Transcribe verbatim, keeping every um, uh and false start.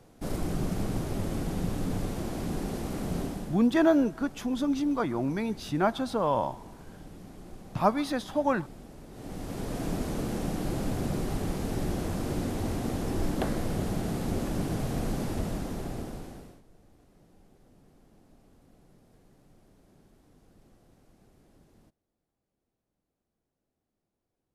문제는 그 충성심과 용맹이 지나쳐서 다윗의 속을